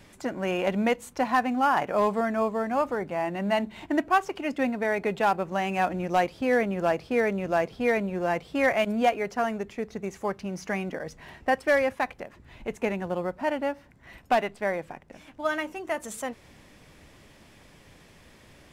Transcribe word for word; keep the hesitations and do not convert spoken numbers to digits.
Instantly admits to having lied over and over and over again, and then and the prosecutor's doing a very good job of laying out, and you lied here, and you lied here, and you lied here, and you lied here, and yet you're telling the truth to these fourteen strangers. That's very effective. It's getting a little repetitive, but it's very effective. Well, and I think that's a